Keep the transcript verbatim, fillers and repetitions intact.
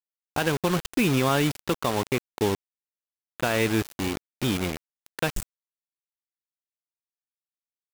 あ、でもこの低いに割とかも結構使えるし、いいね。